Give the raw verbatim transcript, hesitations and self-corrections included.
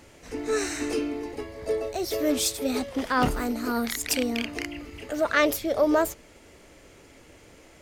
Ich wünschte, wir hätten auch ein Haustier. So eins wie Omas